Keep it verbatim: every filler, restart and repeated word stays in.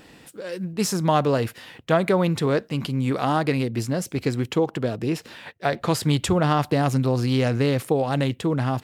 This is my belief. Don't go into it thinking you are going to get business, because we've talked about this. It costs me two and a half thousand dollars a year. Therefore, I need two and a half